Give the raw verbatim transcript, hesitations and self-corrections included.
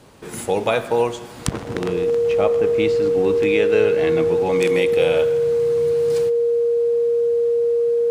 Four by fours, we chop the pieces, glue together, and we're going to make a